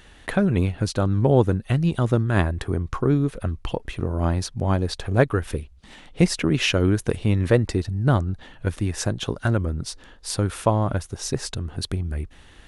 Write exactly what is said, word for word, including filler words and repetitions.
Coney has done more than any other man to improve and popularize wireless telegraphy. History shows that he invented none of the essential elements so far as the system has been made.